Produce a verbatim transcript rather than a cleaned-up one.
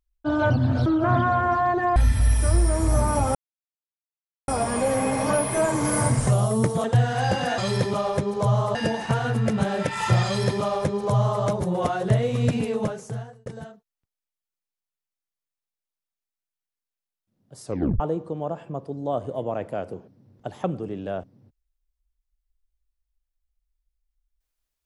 আসসালামু আলাইকুম ওয়া রাহমাতুল্লাহি ওয়া বারাকাতুহু। আলহামদুলিল্লাহ,